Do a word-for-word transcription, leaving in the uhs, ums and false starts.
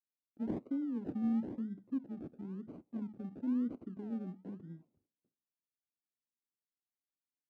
The story is maintained people's codes and continues today in Israel.